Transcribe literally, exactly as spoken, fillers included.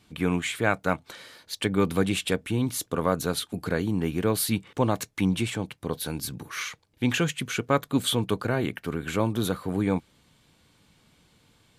regionu świata, z czego dwadzieścia pięć procent sprowadza z Ukrainy i Rosji ponad pięćdziesiąt procent zbóż. W większości przypadków są to kraje, których rządy zachowują